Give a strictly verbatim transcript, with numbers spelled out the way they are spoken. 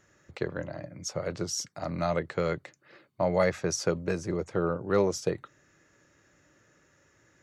every night. And so I just, I'm not a cook. My wife is so busy with her real estate